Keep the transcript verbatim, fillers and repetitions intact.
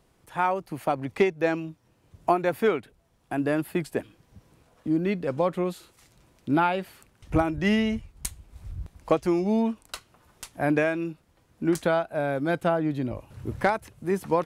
how to fabricate them on the field and then fix them. You need the bottles, knife, plan D, cotton wool, and then neutral uh, metal eugenol. You cut this bottle